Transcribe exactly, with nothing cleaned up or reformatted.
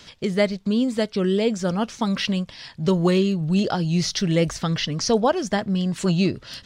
is that it means that your legs are not functioning the way we are used to legs functioning. So what does that mean for you?